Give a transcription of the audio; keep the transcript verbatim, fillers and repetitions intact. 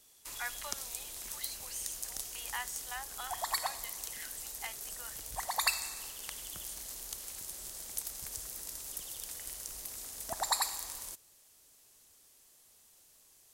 Un pommier pousse aussitôt et Aslan offre l'un de ses fruits à dégorer.